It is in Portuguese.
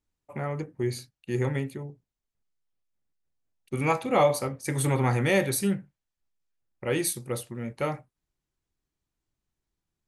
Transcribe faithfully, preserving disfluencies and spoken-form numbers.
com ela depois. Que realmente eu, tudo natural, sabe? Você costuma tomar remédio assim? Pra isso? Pra suplementar?